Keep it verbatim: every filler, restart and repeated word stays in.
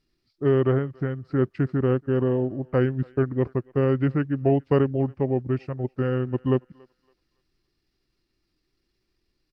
रहन सहन से अच्छे से रहकर वो टाइम स्पेंड कर सकता है। जैसे कि बहुत सारे मोड्स ऑफ ऑपरेशन होते हैं, मतलब